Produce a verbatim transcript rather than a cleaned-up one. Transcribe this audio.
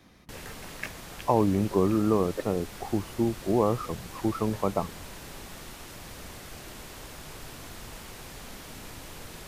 奥云格日勒在库苏古尔省出生和长大。